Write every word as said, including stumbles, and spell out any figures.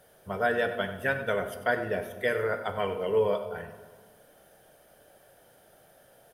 Medalla penjant de l'espatlla esquerra amb el galó en.